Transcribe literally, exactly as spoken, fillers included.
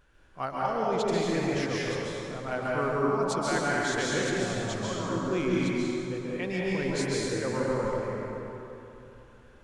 I always take in the shows, and I've heard lots of actors say this is harder to please than any place they've ever worked.